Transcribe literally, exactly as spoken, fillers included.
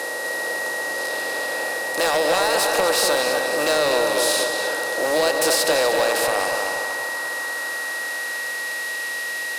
Now, a wise person knows what to stay away from.